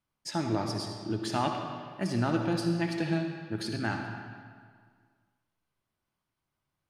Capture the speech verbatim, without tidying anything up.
Sunglasses looks up as another person next to her looks at a map.